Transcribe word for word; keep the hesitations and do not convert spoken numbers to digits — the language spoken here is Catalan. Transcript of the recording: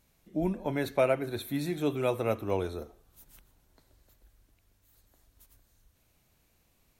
Un o més paràmetres físics o d'una altra naturalesa.